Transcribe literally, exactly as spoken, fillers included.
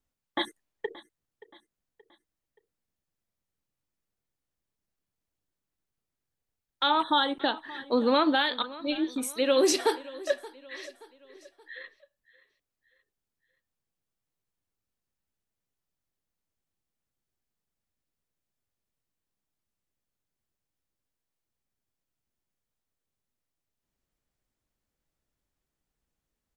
Aa, harika. O zaman ben annenin hisleri olacağım.